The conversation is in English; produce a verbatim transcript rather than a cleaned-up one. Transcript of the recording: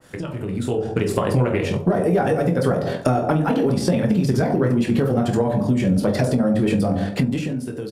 It's not particularly useful, but it's fun. It's more recreational. Right. Yeah, I think that's right. Uh, I mean, I get what he's saying. I think he's exactly right that we should be careful not to draw conclusions by testing our intuitions on conditions that those